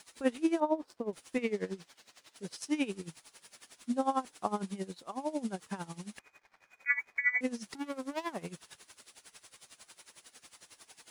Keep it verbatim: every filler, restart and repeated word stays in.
but he also feared the sea, not on his own account, his dear wife.